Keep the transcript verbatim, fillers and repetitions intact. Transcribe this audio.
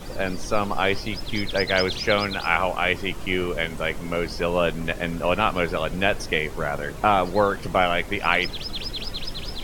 and some I C Q, like I was shown how I C Q and like Mozilla and, and oh not Mozilla, Netscape rather, uh, worked by like the I